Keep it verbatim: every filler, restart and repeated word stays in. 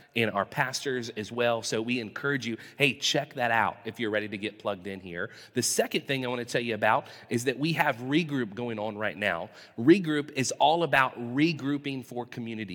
and our pastors as well. So we encourage you, hey, check that out if you're ready to get plugged in here. The second thing I want to tell you about is that we have Regroup going on right now. Regroup is all about regrouping for community.